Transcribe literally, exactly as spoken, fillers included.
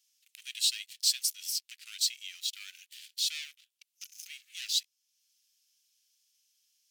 let me just say, since this, the current C E O started. So, I mean, yes.